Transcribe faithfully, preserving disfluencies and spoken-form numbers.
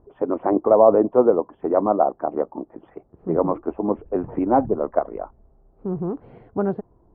se nos ha enclavado dentro de lo que se llama la Alcarria conquense. Uh-huh. Digamos que somos el final de la Alcarria. Uh-huh. Bueno,